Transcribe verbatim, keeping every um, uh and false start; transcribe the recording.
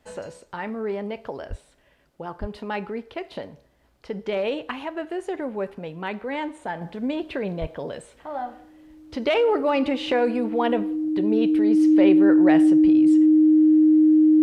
I'm Maria Nicholas. Welcome to my Greek kitchen. Today I have a visitor with me, my grandson, Dimitri Nicholas. Hello. Today we're going to show you one of Dimitri's favorite recipes.